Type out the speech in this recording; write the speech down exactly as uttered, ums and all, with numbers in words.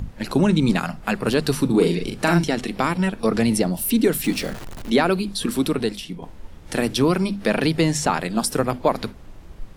Nel Comune di Milano, al progetto Foodwave e tanti altri partner, organizziamo Feed Your Future, dialoghi sul futuro del cibo. Tre giorni per ripensare il nostro rapporto